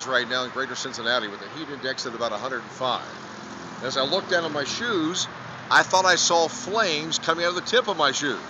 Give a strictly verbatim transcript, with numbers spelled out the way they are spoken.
right now in greater Cincinnati with a heat index of about one hundred five. As I looked down at my shoes, I thought I saw flames coming out of the tip of my shoes.